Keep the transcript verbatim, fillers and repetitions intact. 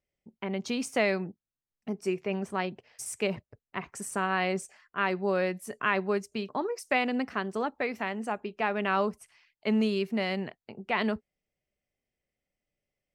energy. So I'd do things like skip exercise. I would, I would be almost burning the candle at both ends. I'd be going out in the evening, getting up